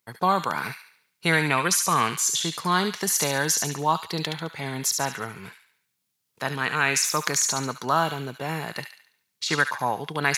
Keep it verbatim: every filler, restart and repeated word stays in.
Barbara. Hearing no response, she climbed the stairs and walked into her parents' bedroom. Then my eyes focused on the blood on the bed. She recalled when I